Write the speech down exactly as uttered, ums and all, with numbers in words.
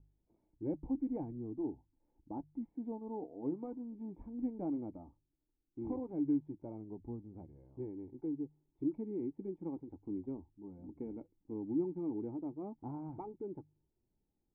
래퍼들이 아니어도 마티스전으로 얼마든지 상생 가능하다. 음. 서로 잘 될 수 있다는 걸 보여준 사례예요. 네네. 그러니까 이제 짐 캐리의 에이스 벤츄라 같은 작품이죠. 뭐예요? 이렇게 그 무명생활 오래 하다가 아. 빵 뜬 작.